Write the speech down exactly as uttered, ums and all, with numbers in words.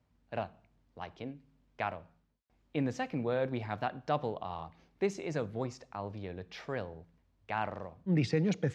R, like in garo. In the second word, we have that double R. This is a voiced alveolar trill. Garro. Un diseño especial